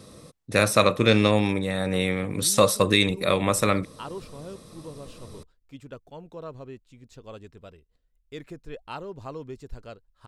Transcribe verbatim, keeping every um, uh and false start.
تحس على طول انهم يعني ভূমিষ্ঠতে মستقصدينك او অনুভূতি مثلا. আরও সহায়ক পূর্বাভাস সহ কিছুটা কম করাভাবে চিকিৎসা করা যেতে পারে। এর ক্ষেত্রে আরও ভালো বেঁচে থাকার